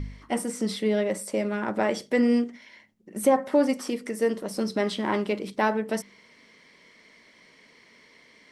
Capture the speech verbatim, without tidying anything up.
Es ist ein schwieriges Thema, aber ich bin sehr positiv gesinnt, was uns Menschen angeht. Ich glaube, was